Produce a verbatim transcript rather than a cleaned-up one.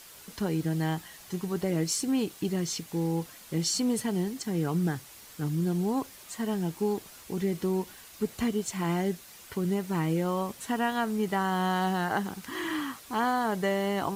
일어나 누구보다 열심히 일하시고 열심히 사는 저희 엄마 너무너무 사랑하고 올해도 무탈이 잘 보내봐요. 사랑합니다. 아, 네.